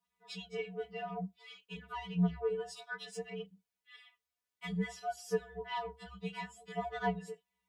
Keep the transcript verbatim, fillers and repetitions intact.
T J window, inviting my wheelers to participate. And this was soon out because then I was